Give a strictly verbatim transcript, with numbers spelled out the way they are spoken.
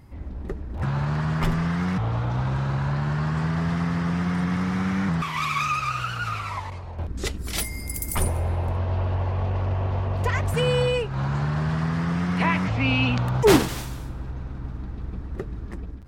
Taxi! Taxi!